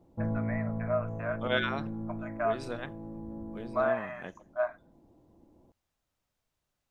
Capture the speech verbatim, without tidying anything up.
Mas também não tem nada certo. É. Complicado. Pois é. Pois Mas... é. é...